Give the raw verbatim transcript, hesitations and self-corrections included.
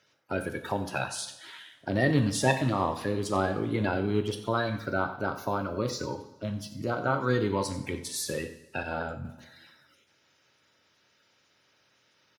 over the contest. And then in the second half, it was like, you know, we were just playing for that that final whistle, and that, that really wasn't good to see. Um,